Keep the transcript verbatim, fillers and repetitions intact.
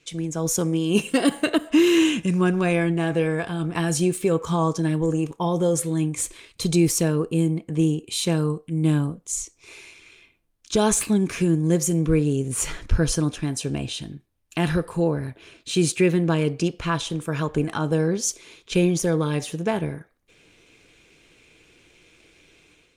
which means also me in one way or another, um, as you feel called. And I will leave all those links to do so in the show notes. Jocelyn Kuhn lives and breathes personal transformation. At her core, she's driven by a deep passion for helping others change their lives for the better.